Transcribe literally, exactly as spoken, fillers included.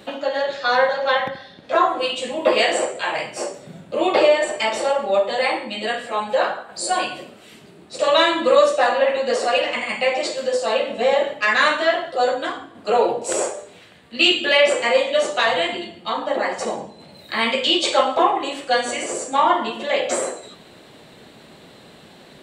Color harder part from which root hairs arise. Root hairs absorb water and mineral from the soil. Stolon grows parallel to the soil and attaches to the soil where another fern grows. Leaf blades arranged spirally on the rhizome, and each compound leaf consists small leaflets.